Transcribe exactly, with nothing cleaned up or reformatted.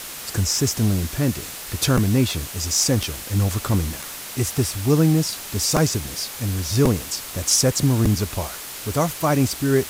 is consistently impending, determination is essential in overcoming them. It's this willingness, decisiveness, and resilience that sets Marines apart. With our fighting spirit